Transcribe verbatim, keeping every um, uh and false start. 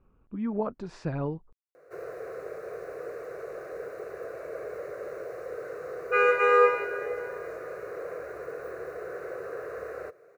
Do you want to sell?